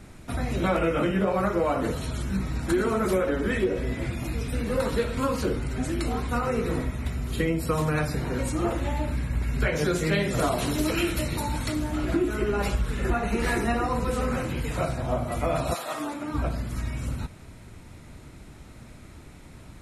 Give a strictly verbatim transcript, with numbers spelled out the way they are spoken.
No, no, no, you don't want to go out there. You don't want to go out there. Video. Go, get closer. Chainsaw Massacre. Texas Chainsaw. Like, cut his head off or something?